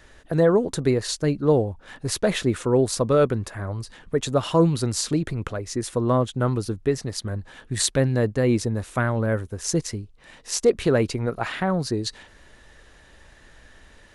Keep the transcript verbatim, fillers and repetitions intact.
And there ought to be a state law, especially for all suburban towns, which are the homes and sleeping places for large numbers of businessmen who spend their days in the foul air of the city, stipulating that the houses